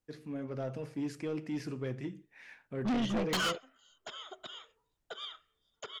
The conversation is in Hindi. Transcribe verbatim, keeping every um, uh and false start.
सिर्फ मैं बताता हूँ, फीस केवल तीस रुपए थी और टीचर एकदम